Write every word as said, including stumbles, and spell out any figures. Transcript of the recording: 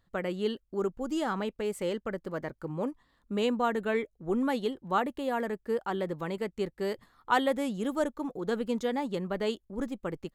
படையில் ஒரு புதிய அமைப்பை செயல்படுத்துவதற்கு முன், மேம்பாடுகள் உண்மையில் வாடிக்கையாளருக்கு அல்லது வணிகத்திற்கு அல்லது இருவருக்கும் உதவுகின்றன என்பதை உறுதிப்படுத்திக்